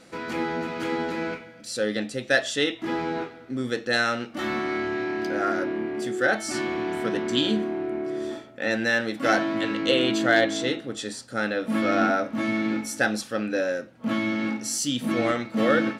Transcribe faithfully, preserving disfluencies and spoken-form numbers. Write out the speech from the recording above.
So you're going to take that shape, move it down uh, two frets for the D, and then we've got an A triad shape, which is kind of uh, stems from the C form chord,